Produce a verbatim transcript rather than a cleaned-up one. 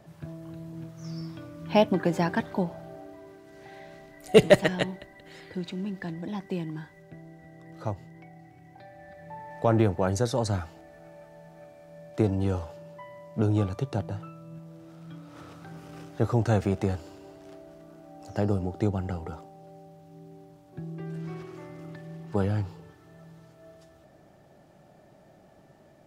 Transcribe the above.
Hét một cái giá cắt cổ. Làm sao? Thứ chúng mình cần vẫn là tiền mà. Không. Quan điểm của anh rất rõ ràng. Tiền nhiều đương nhiên là thích thật đấy. Nhưng không thể vì tiền thay đổi mục tiêu ban đầu được. Với anh,